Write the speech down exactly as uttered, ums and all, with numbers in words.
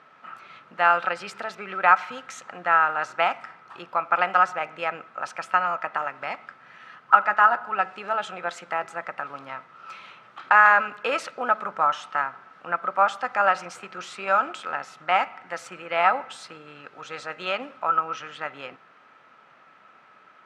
dels registres bibliogràfics de les B E C, i quan parlem de les B E C diem les que estan en el catàleg B E C, el catàleg col·lectiu de les universitats de Catalunya. És una proposta, una proposta que les institucions, les B E C, decidireu si us és adient o no us és adient.